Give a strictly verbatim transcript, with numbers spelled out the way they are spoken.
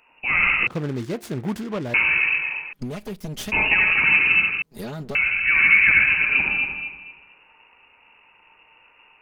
Kommen wir nämlich jetzt eine gute Überleitung. Merkt euch den Chat. Ja,